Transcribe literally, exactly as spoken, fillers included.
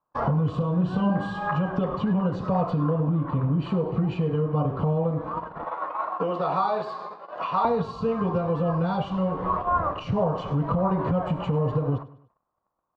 on this song. This song's jumped up two hundred spots in one week, and we sure appreciate everybody calling. It was the highest highest single that was on national charts, recording country charts, that was